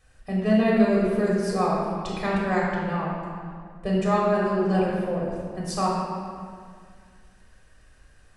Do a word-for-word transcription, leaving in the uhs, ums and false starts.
And then I go the furthest off to counteract a knock, then draw my little letter forth and softly